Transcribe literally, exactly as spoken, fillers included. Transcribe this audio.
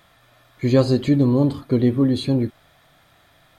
Plusieurs études montrent que l'évolution du